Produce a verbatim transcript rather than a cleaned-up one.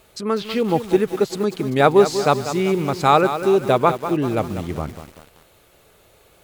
اتھ منٛز چھِ مُختٔلِف قٕسمٕک مٮ۪وٕ، سبزی، مصالہٕ تہٕ دوا کُلۍ لبنہٕ یِوان۔